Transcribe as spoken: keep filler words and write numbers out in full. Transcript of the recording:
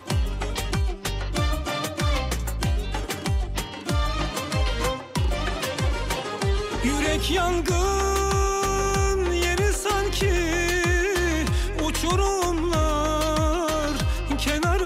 Yürek yangın yeri sanki, uçurumlar kenar